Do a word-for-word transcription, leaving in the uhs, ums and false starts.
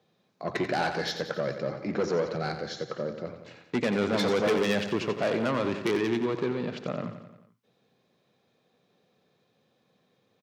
akik átestek rajta, igazoltan átestek rajta. Igen, de az és nem volt érvényes túl sokáig, nem? Az egy fél évig volt érvényes talán.